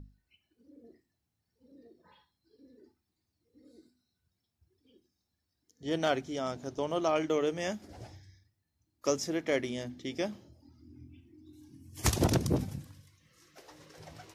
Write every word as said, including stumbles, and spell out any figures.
ये नर की आंख है, दोनों लाल डोरे में है, कल्सरे टेडी हैं, ठीक है।